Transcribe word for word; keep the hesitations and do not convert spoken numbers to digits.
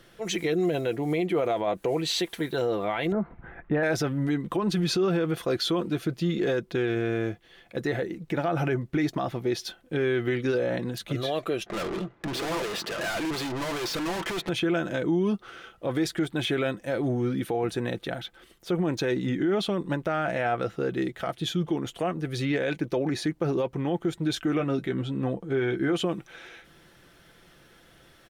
igen, men du mente jo, at der var dårlig sigt, fordi det havde regnet. Ja, altså grunden til, at vi sidder her ved Frederikssund, det er fordi, at, øh, at det har, generelt har det blæst meget fra vest, øh, hvilket er en skidt. Og nordkysten er ude. Nordvest, ja. Ja, lige præcis. Nordvest. Så nordkysten af Sjælland er ude, og vestkysten af Sjælland er ude i forhold til natjagt. Så kan man tage i Øresund, men der er, hvad hedder det, kraftig sydgående strøm, det vil sige, at alt det dårlige sigtbarhed op på nordkysten, det skyller ned gennem sådan, øh, Øresund.